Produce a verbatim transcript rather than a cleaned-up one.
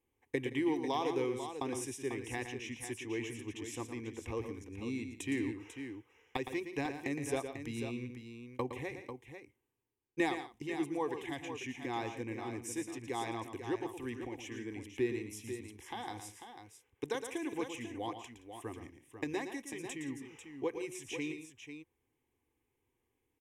And to do a lot of those unassisted and catch-and-shoot situations, which is something that the Pelicans need too, I think that ends up being okay. Now, he was more of a catch-and-shoot guy than an unassisted guy and off the dribble three-point shooter than he's been in seasons past. But that's kind of what you want from him. And that gets into what needs to change.